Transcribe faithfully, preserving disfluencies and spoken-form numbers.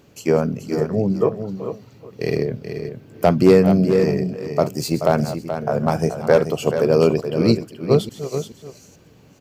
y el mundo. Eh, eh, también, también eh, participan, además de expertos operadores turísticos,